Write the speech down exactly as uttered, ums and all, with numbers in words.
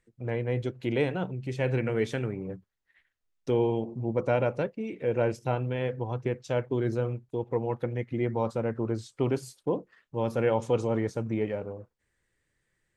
नए नए जो किले हैं ना उनकी शायद रिनोवेशन हुई है। तो वो बता रहा था कि राजस्थान में बहुत ही अच्छा टूरिज्म को प्रमोट करने के लिए बहुत सारा टूरिस्ट टूरिस्ट को बहुत सारे ऑफर्स और ये सब दिए जा रहे हैं।